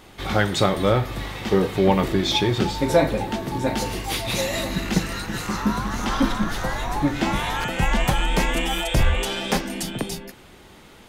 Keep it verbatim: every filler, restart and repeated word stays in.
homes out there for, for one of these cheeses. Exactly, exactly.